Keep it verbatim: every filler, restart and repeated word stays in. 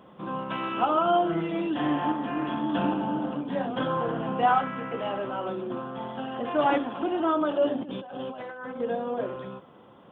Hallelujah. Down sticking out and hallelujah. And so I put it on my little player, you know, and